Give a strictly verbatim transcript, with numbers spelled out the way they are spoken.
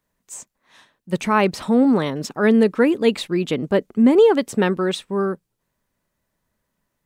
The tribe's homelands are in the Great Lakes region, but many of its members were